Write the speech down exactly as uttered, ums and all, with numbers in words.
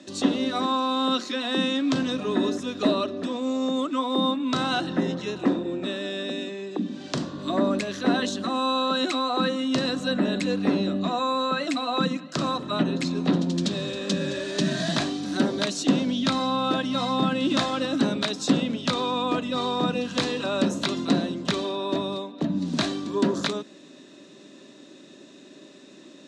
چی آخه من روزگار دونم محل گرونه حال خش های های زلل ری های های کافر چدونه همه چیم یار یار یار همه چیم یار یار غیر از تو